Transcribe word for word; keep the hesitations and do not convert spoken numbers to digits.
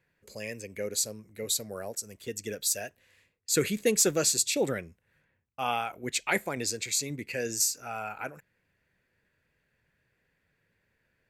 plans and go to some go somewhere else, and the kids get upset. So he thinks of us as children, uh, which I find is interesting because uh, I don't.